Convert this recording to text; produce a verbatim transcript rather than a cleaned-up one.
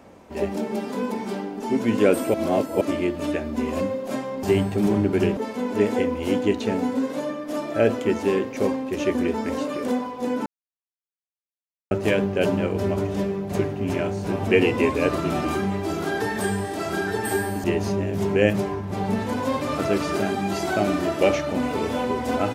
Bu güzel toplantıya düzenleyen, Zeytinburnu Belediye'de emeği geçen herkese çok teşekkür etmek istiyorum. Tiyatro Derneği olmak üzere Türk Dünyası Belediyeler Birliği, Z S ve Kazakistan İstanbul Başkonsolosluğu'na